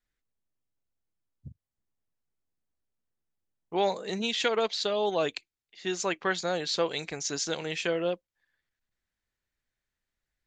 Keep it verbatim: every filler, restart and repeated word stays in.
Well, and he showed up so like his like personality is so inconsistent when he showed up.